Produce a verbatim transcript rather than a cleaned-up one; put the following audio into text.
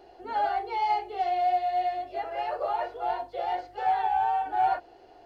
На небе, где пригож хлопчишка,